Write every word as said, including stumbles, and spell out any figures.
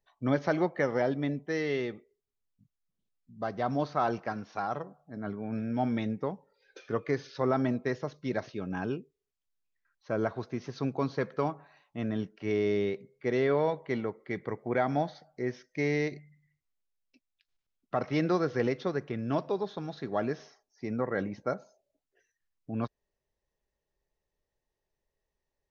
No es algo que realmente vayamos a alcanzar en algún momento. Creo que solamente es aspiracional. O sea, la justicia es un concepto en el que creo que lo que procuramos es que, partiendo desde el hecho de que no todos somos iguales, siendo realistas, unos